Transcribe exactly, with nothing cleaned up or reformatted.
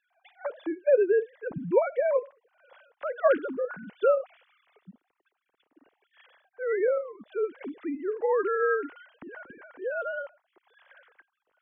She fitted it and dug out. I tried to burn stuff. There we go. So complete your order. Yada, yada, yada.